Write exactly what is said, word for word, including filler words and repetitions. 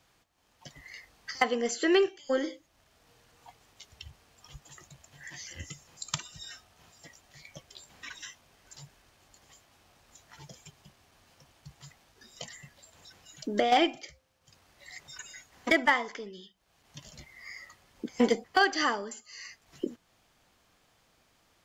having a swimming pool, bed, and a balcony. Then the third house